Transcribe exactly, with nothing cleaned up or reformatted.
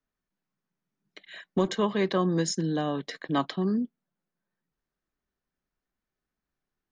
Motorräder müssen laut knattern.